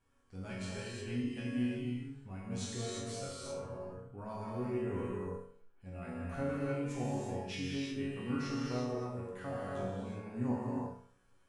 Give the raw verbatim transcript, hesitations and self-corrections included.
The next day, my misguided stepdaughter were on the road to Europe, and I am credibly informed that she made a commercial travel of cars on the way to New York.